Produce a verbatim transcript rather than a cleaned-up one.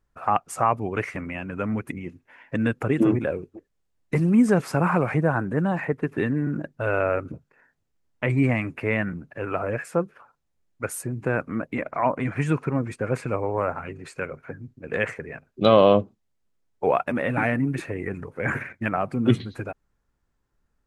ع- صعب ورخم يعني دمه تقيل، ان الطريق مم. طويل قوي. الميزه بصراحه الوحيده عندنا حته ان آه ايا كان اللي هيحصل، بس انت ما فيش دكتور ما بيشتغلش لو هو عايز يشتغل، فاهم من الاخر يعني. اه اه. هو العيانين مش هيقلوا، فاهم يعني على طول الناس بتتعب.